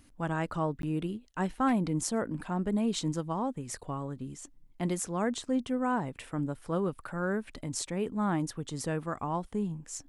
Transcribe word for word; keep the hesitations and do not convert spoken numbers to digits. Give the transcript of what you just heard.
What I call beauty, I find in certain combinations of all these qualities, and is largely derived from the flow of curved and straight lines which is over all things.